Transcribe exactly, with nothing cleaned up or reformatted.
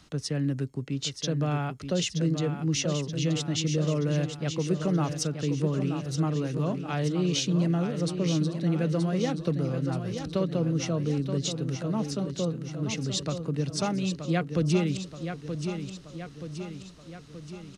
specjalny wykupić. Trzeba, ktoś będzie musiał wziąć na siebie rolę jako wykonawca tej woli zmarłego, ale jeśli nie ma rozporządzeń, to nie wiadomo, jak to było nawet. Kto to musiałby być to wykonawcą, kto musiał być spadkobiercami, jak podzielić, jak podzielić, jak podzielić, jak podzielić.